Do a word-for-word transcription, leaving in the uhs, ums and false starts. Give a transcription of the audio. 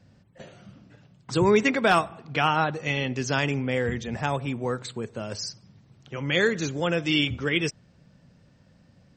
So when we think about God and designing marriage and how he works with us, you know, marriage is one of the greatest